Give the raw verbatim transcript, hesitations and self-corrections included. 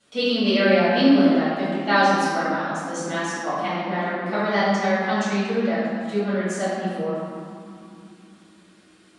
Taking the area of England at fifty thousand square miles, this massive volcanic matter would cover that entire country to a depth of two hundred seventy-four